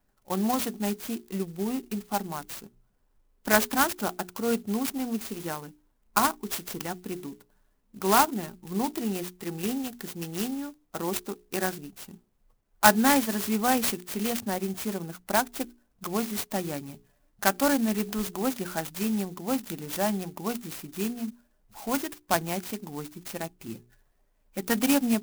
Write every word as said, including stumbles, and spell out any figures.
Он может найти любую информацию. Пространство откроет нужные материалы, а учителя придут. Главное – внутреннее стремление к изменению, росту и развитию. Одна из развивающих телесно-ориентированных практик – гвоздистояние, которое наряду с гвоздихождением, гвоздилежанием, гвоздисидением входит в понятие гвоздитерапия. Это древняя